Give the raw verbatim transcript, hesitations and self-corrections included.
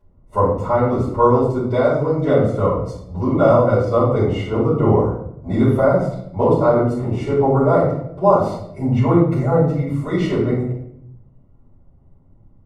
From timeless pearls to dazzling gemstones, Blue Nile has something she'll adore. Need it fast? Most items can ship overnight. Plus, enjoy guaranteed free shipping